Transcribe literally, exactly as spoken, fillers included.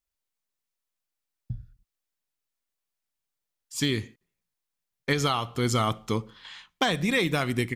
Sì, esatto, esatto. Beh, direi Davide che